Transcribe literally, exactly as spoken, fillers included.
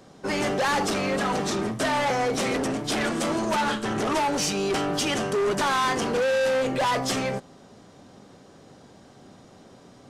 Verdade não te impede de voar longe de toda negatividade.